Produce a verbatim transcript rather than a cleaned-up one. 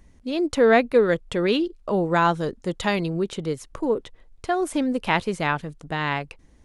The interrogatory, or rather the tone in which it is put, tells him the cat is out of the bag.